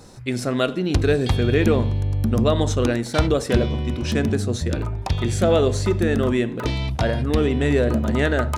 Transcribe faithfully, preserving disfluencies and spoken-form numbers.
En San Martín y tres de febrero nos vamos organizando hacia la Constituyente Social. El sábado siete de noviembre, a las nueve y media de la mañana,